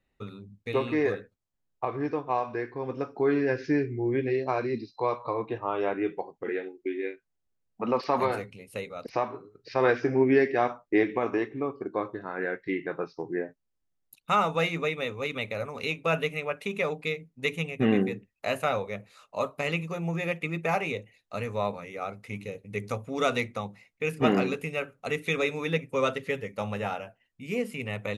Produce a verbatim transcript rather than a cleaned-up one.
क्योंकि बिल्कुल। अभी तो आप देखो, मतलब कोई ऐसी मूवी नहीं आ रही है जिसको आप कहो कि हाँ यार ये बहुत बढ़िया मूवी है। मतलब सब एग्जैक्टली exactly, सही बात। सब सब ऐसी मूवी है कि आप एक बार देख लो फिर कहो कि हाँ यार ठीक है बस हो गया। हाँ वही वही मैं वही मैं कह रहा हूँ, एक बार देखने के बाद ठीक है ओके, देखेंगे कभी हम्म। फिर, ऐसा हो गया। और पहले की कोई मूवी अगर टीवी पे आ रही है, अरे वाह भाई यार ठीक है देखता हूँ, पूरा देखता हूँ, फिर उसके बाद हम्म। अगले तीन हजार, अरे फिर वही मूवी लगी, कोई बात नहीं फिर देखता हूँ, मजा आ रहा है, ये सीन है पहले।